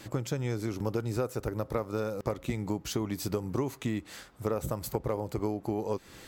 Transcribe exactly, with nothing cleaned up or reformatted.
W kończeniu jest już modernizacja tak naprawdę parkingu przy ulicy Dąbrówki wraz tam z poprawą tego łuku od